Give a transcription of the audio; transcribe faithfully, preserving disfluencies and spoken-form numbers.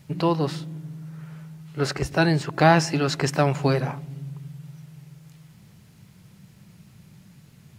todos los que están en su casa y los que están fuera.